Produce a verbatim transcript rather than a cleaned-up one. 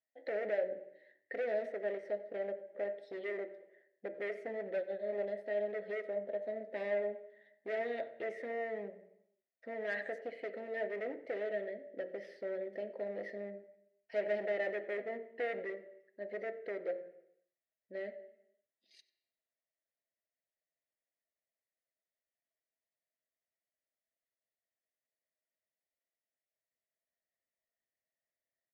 toda. Crianças ali sofrendo com aquilo, depois se mudando, né? Saíram do Rio, vão para São Paulo. E é, isso são marcas que ficam na vida inteira, né? Da pessoa, não tem como isso não reverberar depois em tudo, a vida toda, né?